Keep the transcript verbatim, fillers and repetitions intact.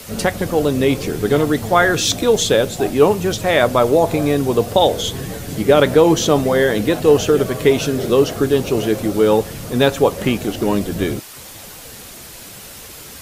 technical in nature. They're going to require skill sets that you don't just have by walking in with a pulse. You got to go somewhere and get those certifications, those credentials, if you will, and that's what Peak is going to do.